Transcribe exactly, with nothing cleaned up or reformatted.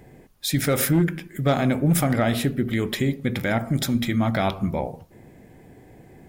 Sie verfügt über eine umfangreiche Bibliothek mit Werken zum Thema Gartenbau.